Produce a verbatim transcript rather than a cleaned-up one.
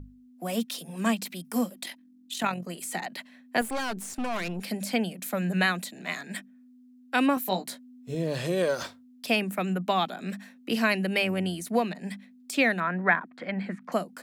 Waking might be good, Zhongli said, as loud snoring continued from the mountain man. A muffled, "Here, here," came from the bottom, behind the Meiwenese woman, Tiernan wrapped in his cloak,